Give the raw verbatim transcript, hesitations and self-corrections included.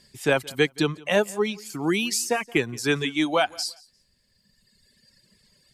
theft victim every three seconds in the U S